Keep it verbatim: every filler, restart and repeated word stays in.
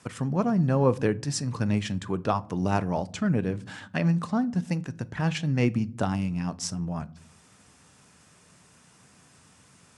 But from what I know of their disinclination to adopt the latter alternative, I am inclined to think that the passion may be dying out somewhat.